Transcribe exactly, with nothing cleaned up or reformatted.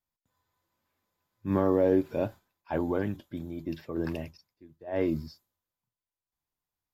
Moreover, I won't be needed for the next two days.